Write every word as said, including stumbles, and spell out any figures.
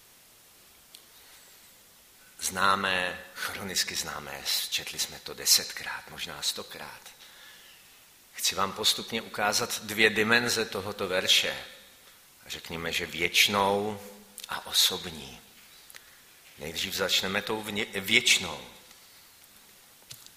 Známé, chronicky známé, četli jsme to desetkrát, možná stokrát. Chci vám postupně ukázat dvě dimenze tohoto verše. Řekněme, že věčnou a osobní. Nejdřív začneme tou věčnou.